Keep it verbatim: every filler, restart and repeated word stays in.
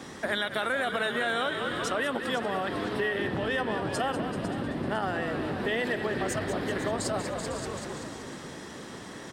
En la carrera para el día de hoy, sabíamos que, íbamos, que podíamos avanzar. Nada, en T N puede pasar cualquier cosa.